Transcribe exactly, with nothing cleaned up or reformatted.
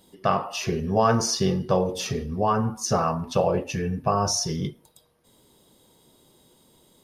搭荃灣綫到荃灣站再轉巴士